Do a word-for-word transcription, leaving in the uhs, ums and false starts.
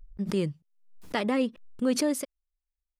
tiền. Tại đây, người chơi sẽ